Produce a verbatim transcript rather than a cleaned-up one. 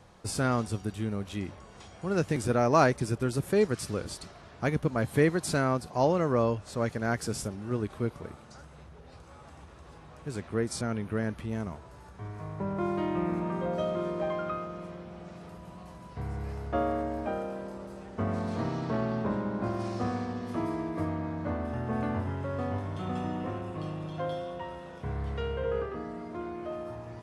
the sounds of the Juno G. One of the things that I like is that there's a favorites list. I can put my favorite sounds all in a row so I can access them really quickly. Here's a great sounding grand piano.